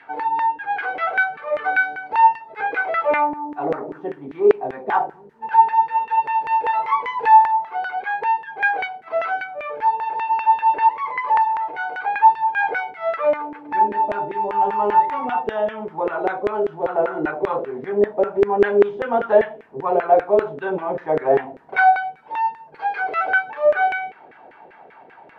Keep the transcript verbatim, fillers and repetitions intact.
Alors pour simplifier, avec cap, je n'ai pas vu mon amant ce matin, voilà la cause, voilà la cause. Je n'ai pas vu mon ami ce matin, voilà la cause de mon chagrin.